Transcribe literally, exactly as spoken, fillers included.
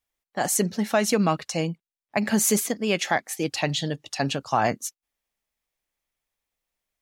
that simplifies your marketing and consistently attracts the attention of potential clients.